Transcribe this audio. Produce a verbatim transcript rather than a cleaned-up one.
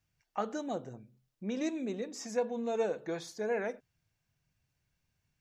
Adım adım, milim milim size bunları göstererek